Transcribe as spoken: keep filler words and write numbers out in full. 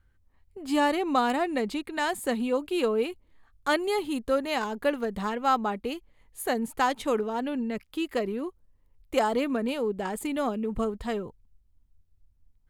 જ્યારે મારા નજીકના સહયોગીઓએ અન્ય હિતોને આગળ વધારવા માટે સંસ્થા છોડવાનું નક્કી કર્યું ત્યારે મને ઉદાસીનો અનુભવ થયો.